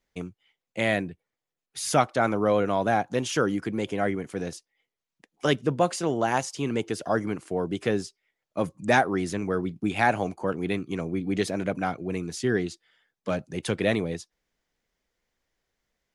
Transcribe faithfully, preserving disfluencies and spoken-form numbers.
and sucked on the road and all that, then sure, you could make an argument for this. Like the Bucks are the last team to make this argument for because of that reason where we we had home court and we didn't, you know, we we just ended up not winning the series, but they took it anyways.